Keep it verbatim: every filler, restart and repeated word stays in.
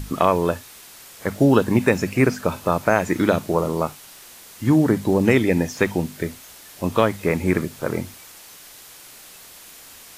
alle ja kuulet, miten se kirskahtaa pääsi yläpuolella, juuri tuo neljännes sekunti on kaikkein hirvittävin.